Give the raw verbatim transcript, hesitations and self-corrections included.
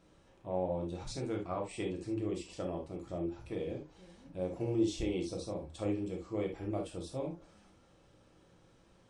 어, 이제 학생들 아홉 시에 이제 등교를 시키라는 어떤 그런 학교에 네. 공문 시행에 있어서 저희도 이제 그거에 발맞춰서